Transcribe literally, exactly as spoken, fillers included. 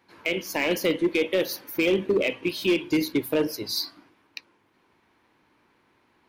And science educators fail to appreciate these differences.